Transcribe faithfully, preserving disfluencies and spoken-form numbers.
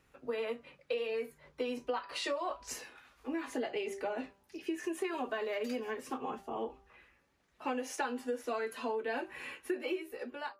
with is these black shorts. I'm gonna have to let these go. If you can see on my belly, you know, it's not my fault. Kind of stand to the side to hold them. So these black